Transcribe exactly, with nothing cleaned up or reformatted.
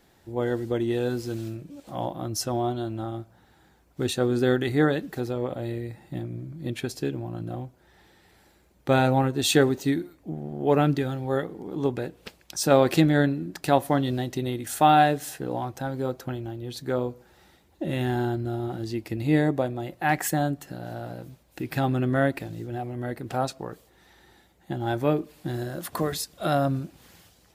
where everybody is and all, and so on, and uh, wish I was there to hear it, because I, I am interested and want to know. But I wanted to share with you what I'm doing, where a little bit. So I came here in California in nineteen eighty-five, a long time ago, twenty-nine years ago, and uh, as you can hear by my accent, uh, become an American, even have an American passport, and I vote, uh, of course. Um,